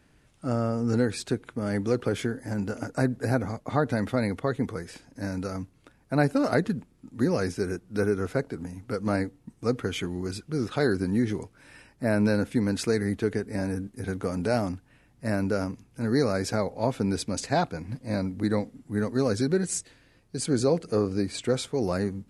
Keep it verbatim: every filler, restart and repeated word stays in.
Uh, the nurse took my blood pressure, and uh, I had a hard time finding a parking place. And um, and I thought I did realize that it that it affected me, but my blood pressure was was higher than usual. And then a few minutes later, he took it, and it, it had gone down. And um, and I realized how often this must happen, and we don't we don't realize it. But it's it's a result of the stressful life,